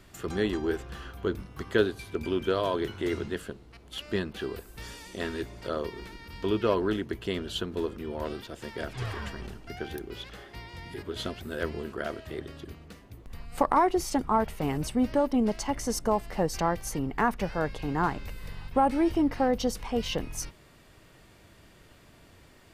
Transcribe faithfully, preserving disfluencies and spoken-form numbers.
familiar with, but because it's the Blue Dog, it gave a different spin to it, and it uh, Blue Dog really became the symbol of New Orleans, I think, after Katrina, because it was it was something that everyone gravitated to. For artists and art fans rebuilding the Texas Gulf Coast art scene after Hurricane Ike, Rodrigue encourages patience.